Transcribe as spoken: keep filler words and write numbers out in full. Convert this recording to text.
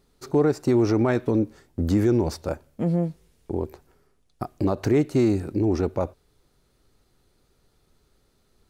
Скорости выжимает он девяносто. Угу. Вот. А на третьей, ну, уже по